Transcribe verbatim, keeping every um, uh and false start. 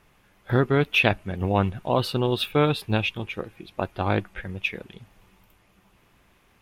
Herbert Chapman won Arsenal's first national trophies but died prematurely.